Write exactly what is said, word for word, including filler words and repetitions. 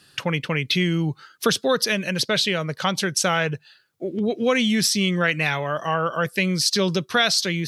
twenty twenty-two for sports and, and especially on the concert side. W- what are you seeing right now? Are, are are things still depressed? Are you